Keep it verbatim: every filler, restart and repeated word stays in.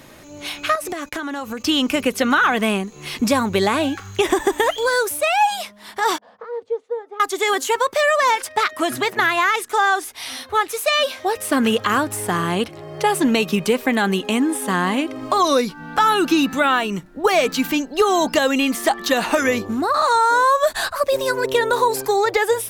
How's about coming over tea and cookies tomorrow, then? Don't be late. Lucy! Uh, I've just learned how to do a triple pirouette backwards with my eyes closed. Want to see? What's on the outside doesn't make you different on the inside. Oi, bogey brain! Where do you think you're going in such a hurry? Mom! I'll be the only kid in the whole school that doesn't